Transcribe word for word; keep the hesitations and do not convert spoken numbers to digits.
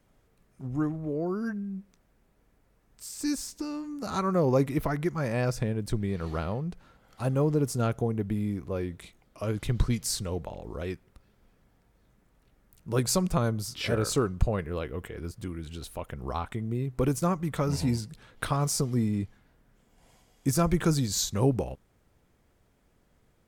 reward system. I don't know. Like, if I get my ass handed to me in a round, I know that it's not going to be like a complete snowball, right? Like, sometimes sure. at a certain point, you're like, okay, this dude is just fucking rocking me. But it's not because mm-hmm. he's constantly... It's not because he's snowball.